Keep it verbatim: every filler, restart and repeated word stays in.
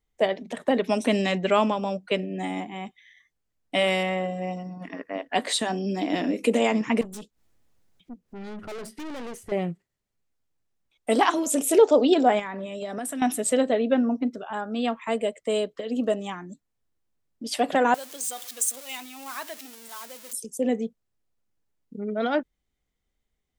بتختلف، ممكن دراما، ممكن آه، آه، اكشن، آه، كده يعني الحاجات دي. مم. خلصتيه ولا لسه؟ لا هو سلسلة طويلة يعني، هي مثلا سلسلة تقريبا ممكن تبقى مية وحاجة كتاب تقريبا يعني، مش فاكرة العدد بالظبط، بس هو يعني هو عدد من عدد السلسلة دي. مم. انا